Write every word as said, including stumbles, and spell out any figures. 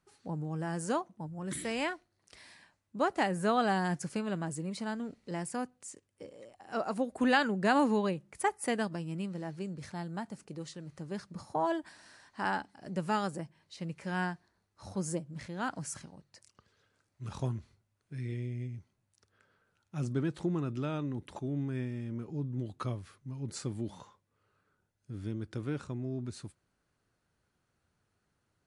הוא אמור לעזור, הוא אמור לסייע. בוא תעזור לצופים ולמאזינים שלנו לעשות עבור כולנו, גם עבורי, קצת סדר בעניינים ולהבין בכלל מה תפקידו של מתווך בכל הדבר הזה שנקרא חוזה, מחירה או שכירות. נכון. אז באמת תחום הנדל"ן הוא תחום מאוד מורכב, מאוד סבוך, ומתווך אמור בסוף